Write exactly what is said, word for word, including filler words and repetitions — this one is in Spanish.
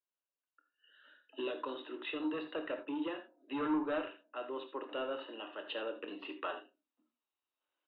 La construcción de esta capilla dio lugar a dos portadas en la fachada principal.